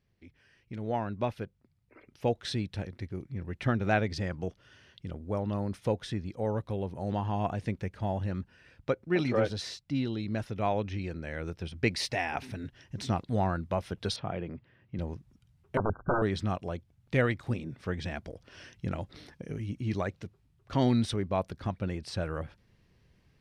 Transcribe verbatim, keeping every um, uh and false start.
You know, Warren Buffett, folksy, to, to go, you know, return to that example, you know, well-known, folksy, the Oracle of Omaha, I think they call him. But really, right. There's a steely methodology in there, that there's a big staff, and it's not Warren Buffett deciding, you know, Everett Curry is not like Dairy Queen, for example. You know, he, he liked the cones, so he bought the company, et cetera.